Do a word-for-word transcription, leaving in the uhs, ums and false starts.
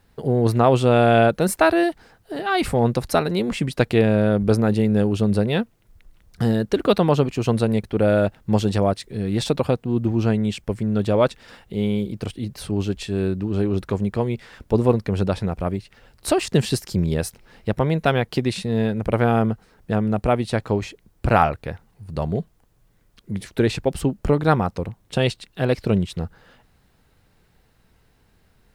uznał, że ten stary iPhone to wcale nie musi być takie beznadziejne urządzenie, tylko to może być urządzenie, które może działać jeszcze trochę dłużej niż powinno działać i, i, i służyć dłużej użytkownikowi pod warunkiem, że da się naprawić. Coś w tym wszystkim jest. Ja pamiętam, jak kiedyś naprawiałem, miałem naprawić jakąś pralkę w domu, w której się popsuł programator, część elektroniczna.